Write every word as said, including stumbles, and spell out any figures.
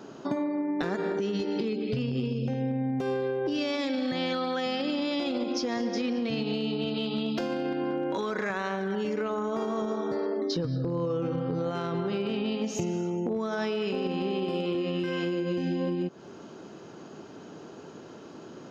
ati iki yen eling janjine ora ngira jebul lamis wae.